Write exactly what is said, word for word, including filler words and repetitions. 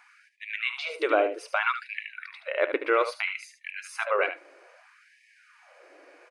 The meninges divide the spinal canal into the epidural space and the subarachnoid.